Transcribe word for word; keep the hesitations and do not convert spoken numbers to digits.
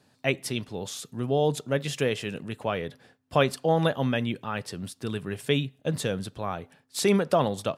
eighteen plus. Rewards registration required. Points only on menu items. Delivery fee and terms apply. See mcdonalds dot